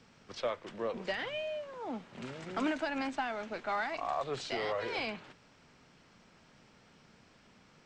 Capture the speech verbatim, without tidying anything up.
The chocolate brothers. Damn. Mm-hmm. I'm gonna put them inside real quick, all right? I'll just sit right here.